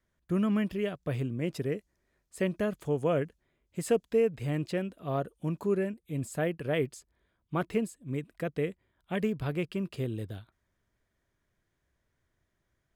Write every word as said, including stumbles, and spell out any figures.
Tournament ᱨᱮᱭᱟᱜ ᱯᱟᱹᱦᱤᱞ match ᱨᱮ ᱥᱮᱱᱴᱟᱨ ᱯᱷᱚᱨᱳᱭᱟᱨᱰ ᱦᱤᱥᱟᱹᱵᱛᱮ ᱫᱷᱮᱱᱪᱟᱸᱫᱽ ᱟᱨ ᱩᱱᱠᱩᱨᱮᱱ ᱤᱱᱥᱟᱭᱮᱰ ᱨᱟᱭᱤᱴᱥ ᱢᱟᱛᱷᱤᱱᱥ ᱢᱤᱫ ᱠᱟᱛᱮ ᱟᱹᱰᱤ ᱵᱷᱟᱜᱮ ᱠᱤᱱ ᱠᱷᱮᱞ ᱞᱮᱫᱟ ᱾